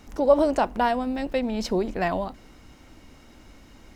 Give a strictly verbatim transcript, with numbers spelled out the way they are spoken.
กูก็เพิ่งจับได้ว่าแม่งไปมีชู้อีกแล้วอะ